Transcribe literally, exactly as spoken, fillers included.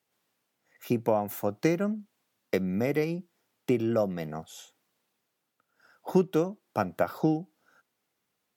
Hippoamphoteron emmerei tillómenos. Hutto, Pantahú,